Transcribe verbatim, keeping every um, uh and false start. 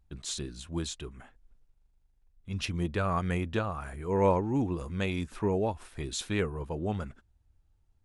Prince's wisdom. Inchimida may die, or our ruler may throw off his fear of a woman.